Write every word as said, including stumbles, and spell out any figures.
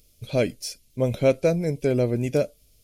Heights, Manhattan entre la Av.